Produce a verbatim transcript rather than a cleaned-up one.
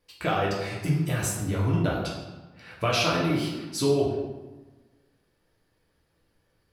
im ersten Jahrhundert. Wahrscheinlich so